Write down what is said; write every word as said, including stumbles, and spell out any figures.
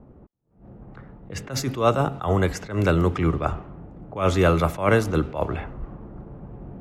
Està situada a un extrem del nucli urbà, quasi als afores del poble.